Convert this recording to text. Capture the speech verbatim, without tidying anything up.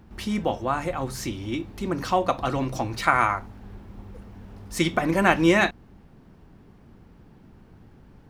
พี่บอกว่าให้เอาสีที่มันเข้ากับอารมณ์ของฉากสีแป้นขนาดเนี้ย